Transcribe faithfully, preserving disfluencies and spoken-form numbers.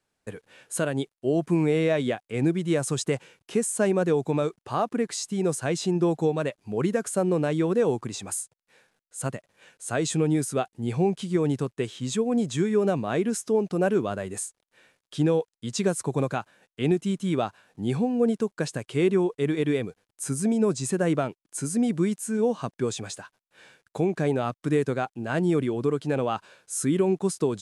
さらにオープン エーアイ や エヌビディア、そして決済までを行うパープレクシティの最新動向まで盛りだくさんの内容でお送りします。さて、最初のニュースは日本企業にとって非常に重要なマイルストーンとなる話題です。昨日いちがつここのか、 エヌティーティー は日本語に特化した軽量 エルエルエム 鼓の次世代版鼓 ブイツー を発表しました。今回のアップデートが何より驚きなのは、推論コストを